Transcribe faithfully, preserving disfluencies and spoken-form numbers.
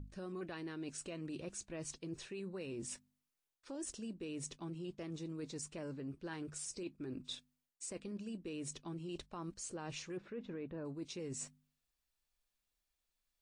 Thermodynamics can be expressed in three ways. Firstly, based on heat engine, which is Kelvin-Planck's statement. Secondly, based on heat pump slash refrigerator, which is